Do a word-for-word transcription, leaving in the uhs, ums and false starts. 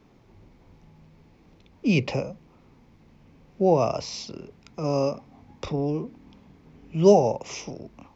It was a proof